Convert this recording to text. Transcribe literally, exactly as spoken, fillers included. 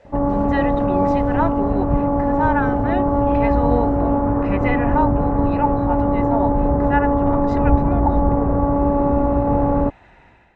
문제를 좀 인식을 하고 그 사람을 계속 뭐 배제를 하고 뭐 이런 과정에서 그 사람이 좀 앙심을 품는 것 같아요.